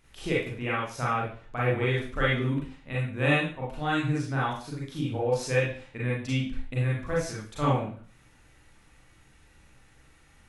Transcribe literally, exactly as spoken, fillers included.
kick at the outside by way of prelude, and then, applying his mouth to the keyhole, said in a deep and impressive tone,